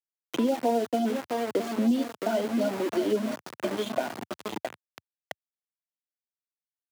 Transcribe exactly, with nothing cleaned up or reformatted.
vier Häusern des Mittelalter-Museums in Spanien.